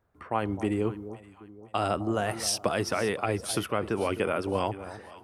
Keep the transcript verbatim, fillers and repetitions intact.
Prime Video, uh, less, but I, I, I subscribe to, well, I get that as well.